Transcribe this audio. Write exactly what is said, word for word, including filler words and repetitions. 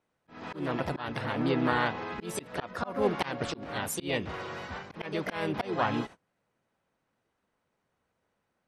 ผู้นำรัฐบาลทหารเมียนมามีสิทธิ์กลับเข้าร่วมการประชุมอาเซียนขณะเดียวกันไต้หวัน